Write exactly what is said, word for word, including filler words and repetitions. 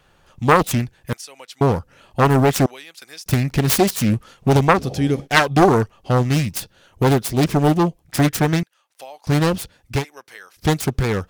mulching, and so much more. Owner Richard Williams and his team can assist you with a multitude of outdoor home needs, whether it's leaf removal, tree trimming, fall cleanups, gate repair, fence repair,